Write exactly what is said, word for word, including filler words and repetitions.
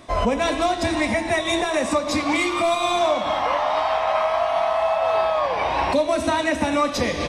Buenas noches, mi gente linda de Xochimilco. ¿Cómo están esta noche?